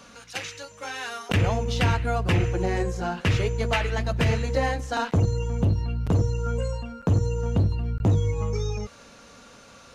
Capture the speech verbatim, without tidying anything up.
Touch the ground. Don't be shy, girl, go bonanza. Shake your body like a belly dancer.